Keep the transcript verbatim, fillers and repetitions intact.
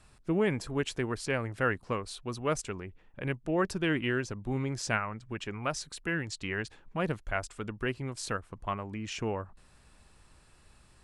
The wind, to which they were sailing very close, was westerly, and it bore to their ears a booming sound which in less experienced ears might have passed for the breaking of surf upon a lee shore.